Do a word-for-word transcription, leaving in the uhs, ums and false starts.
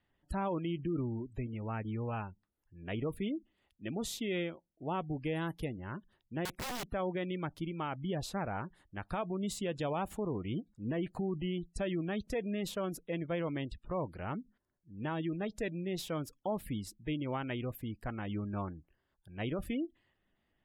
taũni nduru thĩinĩ wa riũa. Nairobi nĩ mũciĩ wa mbunge ya Kenya na ĩkanyita ũgeni makiri ma biacara na kambuni cia nja wa bũrũri na ikundi ta United Nations Environment Program na United Nations Office thĩinĩ wa Nairobi kana U N O N. Nairobi